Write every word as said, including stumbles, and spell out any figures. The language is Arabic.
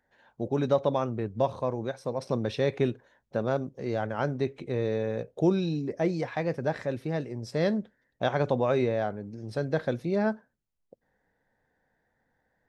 وكل ده طبعا بيتبخر وبيحصل اصلا مشاكل. تمام، يعني عندك آه، كل اي حاجه تدخل فيها الانسان، اي حاجه طبيعيه يعني الانسان دخل فيها.